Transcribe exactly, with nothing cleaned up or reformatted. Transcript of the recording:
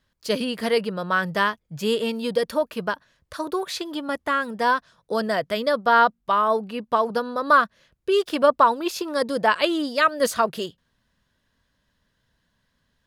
ꯆꯍꯤ ꯈꯔꯒꯤ ꯃꯃꯥꯡꯗ ꯖꯦ. ꯑꯦꯟ. ꯌꯨ. ꯗ ꯊꯣꯛꯈꯤꯕ ꯊꯧꯗꯣꯛꯁꯤꯡꯒꯤ ꯃꯇꯥꯡꯗ ꯑꯣꯟꯅ ꯇꯩꯅꯕ ꯄꯥꯎꯒꯤ ꯄꯥꯎꯗꯝ ꯑꯃ ꯄꯤꯈꯤꯕ ꯄꯥꯎꯃꯤꯁꯤꯡ ꯑꯗꯨꯗ ꯑꯩ ꯌꯥꯝꯅ ꯁꯥꯎꯈꯤ꯫